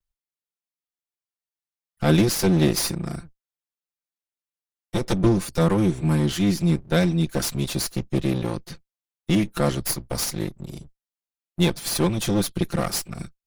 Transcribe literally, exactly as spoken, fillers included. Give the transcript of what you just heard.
Алиса Лесина. Это был второй в моей жизни дальний космический перелет. И, кажется, последний. Нет, все началось прекрасно.